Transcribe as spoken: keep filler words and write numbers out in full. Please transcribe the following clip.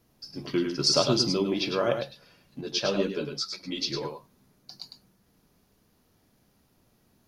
It includes the Sutter's Mill meteorite and the Chelyabinsk meteor.